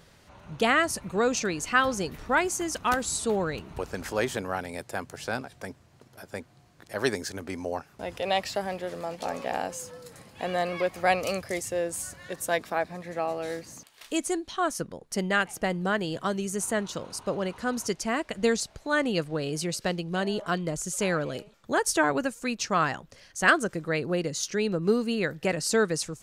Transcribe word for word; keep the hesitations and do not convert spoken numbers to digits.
Gas, groceries, housing, prices are soaring. With inflation running at ten percent, I think, I think everything's going to be more. Like an extra hundred a month on gas. And then with rent increases, it's like five hundred dollars. It's impossible to not spend money on these essentials, but when it comes to tech, there's plenty of ways you're spending money unnecessarily. Let's start with a free trial. Sounds like a great way to stream a movie or get a service for